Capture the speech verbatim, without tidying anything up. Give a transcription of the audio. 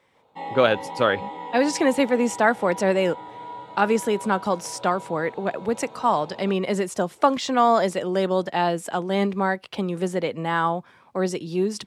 Go ahead. Sorry. I was just going to say for these star forts, are they... Obviously, it's not called Starfort. What's it called? I mean, is it still functional? Is it labeled as a landmark? Can you visit it now? Or is it used